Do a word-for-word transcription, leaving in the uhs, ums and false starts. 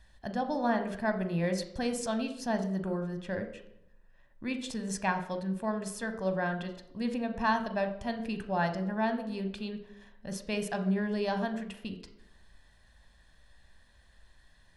A double line of carbineers, placed on each side of the door of the church, reached to the scaffold and formed a circle around it, leaving a path about ten feet wide, and around the guillotine a space of nearly a hundred feet.